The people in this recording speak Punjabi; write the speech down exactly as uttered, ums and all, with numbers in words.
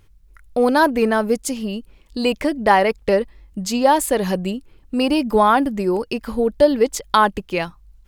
ਉਹਨਾਂ ਦਿਨਾਂ ਵਿਚ ਹੀ ਲੇਖਕ-ਡਾਇਰੈਕਟਰ ਜ਼ਿਆ ਸਰਹੱਦੀ ਮੇਰੇ ਗੁਆਂਢ ਦਿਓ ਇਕ ਹੋਟਲ ਵਿਚ ਆ ਟਿਕੀਆ.